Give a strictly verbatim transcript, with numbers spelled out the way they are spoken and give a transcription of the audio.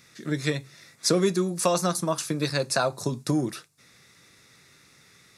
wirklich, so wie du Fasnacht machst, finde ich, hat es auch Kultur.